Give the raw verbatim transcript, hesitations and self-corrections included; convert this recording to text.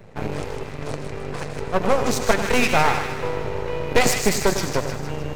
अब वो उस कंट्री का बेस्ट पिस्टल शूटर था।